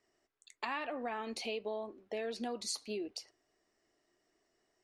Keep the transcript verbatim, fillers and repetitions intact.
At a round table there's no dispute.